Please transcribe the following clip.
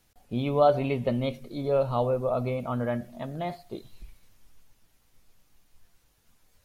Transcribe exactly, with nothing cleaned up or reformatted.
He was released the next year, however, again under an amnesty.